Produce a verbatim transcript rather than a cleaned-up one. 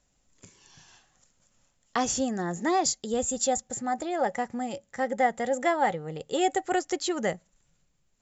афина знаешь я сейчас посмотрела как мы когда то разговаривали и это просто чудо